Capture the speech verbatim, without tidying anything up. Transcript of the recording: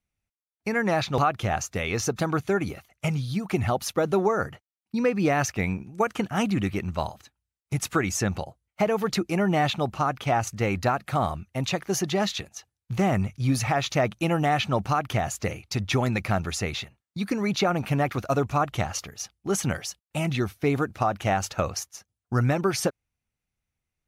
International Podcast Day is September thirtieth, and you can help spread the word. You may be asking, what can I do to get involved? It's pretty simple. Head over to international podcast day dot com and check the suggestions. Then use hashtag International Podcast Day to join the conversation. You can reach out and connect with other podcasters, listeners, and your favorite podcast hosts. Remember,